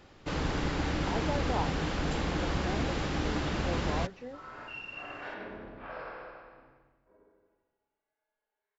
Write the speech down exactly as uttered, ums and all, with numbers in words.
As I watched, the planet seemed to grow larger